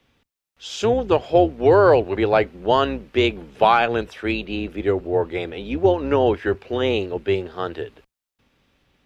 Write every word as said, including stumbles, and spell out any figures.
Soon the whole world will be like one big violent three D video war game, and you won't know if you're playing or being hunted.